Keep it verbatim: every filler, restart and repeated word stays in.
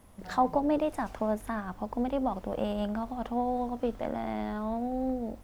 เขาก็ไม่ได้จับโทรศัพท์เขาก็ไม่ได้บอกตัวเองเขาขอโทษเขาผิดไปแล้ว